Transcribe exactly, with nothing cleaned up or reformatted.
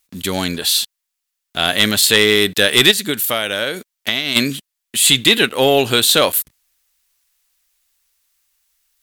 joined us. Uh, Emma said, uh, it is a good photo, and she did it all herself.